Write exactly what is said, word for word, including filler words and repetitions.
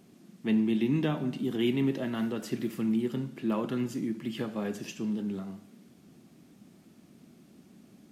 Wenn Melinda und Irene miteinander telefonieren, plaudern sie üblicherweise stundenlang.